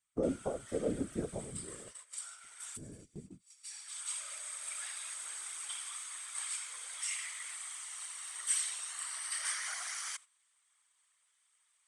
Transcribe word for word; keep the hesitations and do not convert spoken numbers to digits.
Ben parçaladık yapalım diye.